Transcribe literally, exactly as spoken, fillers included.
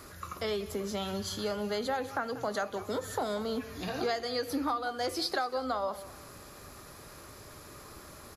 Eita, gente, eu não vejo a hora de ficar no ponto, já tô com fome. E o Edenilson enrolando nesse estrogonofe.